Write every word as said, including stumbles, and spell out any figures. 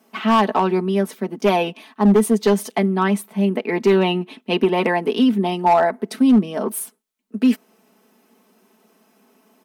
had all your meals for the day, and this is just a nice thing that you're doing maybe later in the evening or between meals. Before